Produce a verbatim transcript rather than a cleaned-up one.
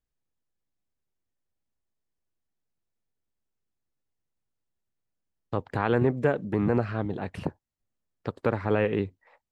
طب تعالى نبدأ بإن أنا هعمل أكلة. تقترح عليا إيه؟